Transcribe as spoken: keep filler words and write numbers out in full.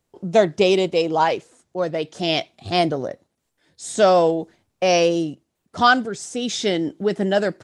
their day-to-day life or they can't handle it. So a conversation with another